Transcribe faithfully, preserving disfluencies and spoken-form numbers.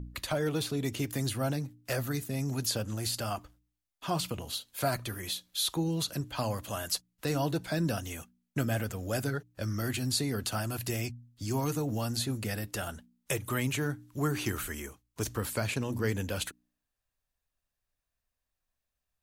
tirelessly to keep things running, everything would suddenly stop. Hospitals, factories, schools, and power plants, they all depend on you. No matter the weather, emergency, or time of day, you're the ones who get it done. At Grainger, we're here for you with professional-grade industrial